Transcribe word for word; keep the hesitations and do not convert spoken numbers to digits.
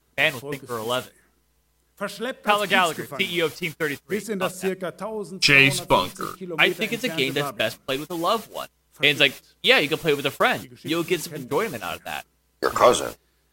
And with Thinker eleven. Tyler Gallagher, C E O of Team thirty-three. Chase Bunker. I think it's a game that's best played with a loved one. And it's like, yeah, you can play with a friend. You'll get some enjoyment out of that. Your cousin.